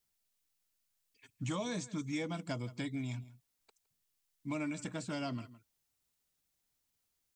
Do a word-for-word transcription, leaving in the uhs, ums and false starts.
Yo estudié mercadotecnia. Bueno, en este caso era mer-